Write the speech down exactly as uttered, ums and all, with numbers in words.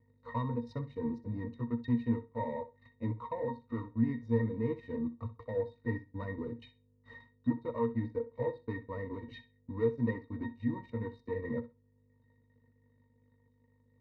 common assumptions in the interpretation of Paul and calls for re-examination of Paul's faith language. Gupta argues that Paul's faith language resonates with a Jewish understanding of